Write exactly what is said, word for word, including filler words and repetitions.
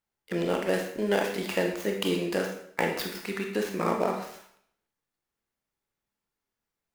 Im Nordwesten läuft die Grenze gegen das Einzugsgebiet des Marbachs.